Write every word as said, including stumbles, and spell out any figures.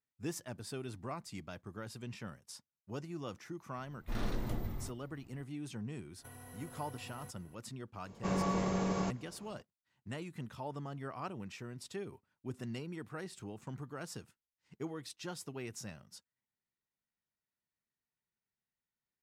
This episode is brought to you by Progressive Insurance. Whether you love true crime or comedy, celebrity interviews or news, you call the shots on what's in your podcast. And guess what? Now you can call them on your auto insurance too with the Name Your Price tool from Progressive. It works just the way it sounds.